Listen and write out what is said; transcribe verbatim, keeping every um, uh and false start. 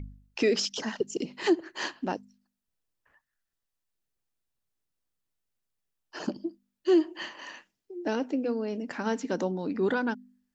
교육시켜야지. 맞아. 나 같은 경우에는 강아지가 너무 요란한